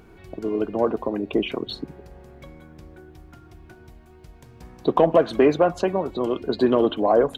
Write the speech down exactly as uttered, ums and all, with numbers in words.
We will ignore the communication received. The complex baseband signal is denoted Y of